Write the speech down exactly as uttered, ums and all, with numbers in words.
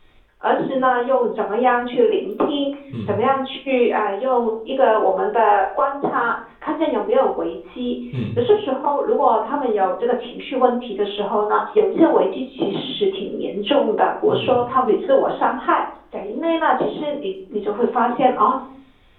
而是呢用怎么样去聆听，嗯、怎么样去啊、呃、用一个我们的观察，看见有没有危机。嗯、有些时候如果他们有这个情绪问题的时候呢，有些危机其实是挺严重的，比如说他会自我伤害。在因为呢，其实你你就会发现哦，